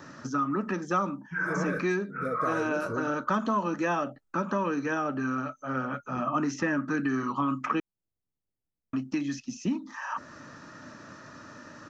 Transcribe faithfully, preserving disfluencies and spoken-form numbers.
exemple. L'autre exemple, c'est que euh, euh, quand on regarde, quand on regarde, euh, euh, on essaie un peu de rentrer jusqu'ici.